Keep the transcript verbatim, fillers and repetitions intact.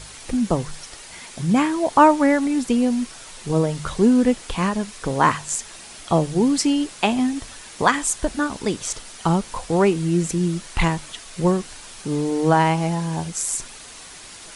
can boast. And now our rare museum will include a cat of glass, a woozy, and, last but not least, a crazy patchwork lass.